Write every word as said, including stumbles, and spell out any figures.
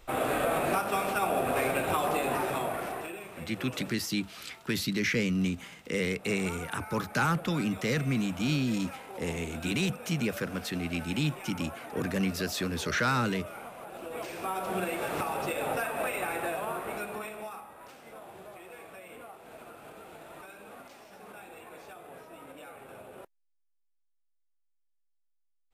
Di tutti questi, questi decenni eh, eh, ha portato in termini di eh, diritti, di affermazione di diritti, di organizzazione sociale.